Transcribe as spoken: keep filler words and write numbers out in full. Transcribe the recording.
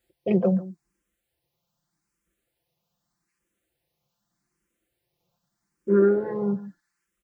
El don. Mm.